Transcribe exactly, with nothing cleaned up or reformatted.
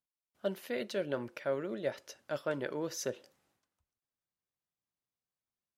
An féidir liom comhghúileacht a dhuine uasail.